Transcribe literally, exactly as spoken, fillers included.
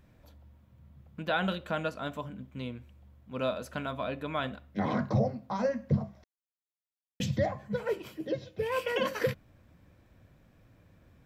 Und der andere kann das einfach entnehmen. Oder es kann einfach allgemein. Ja, komm, Alter. Ich sterbe gleich. Ich sterbe.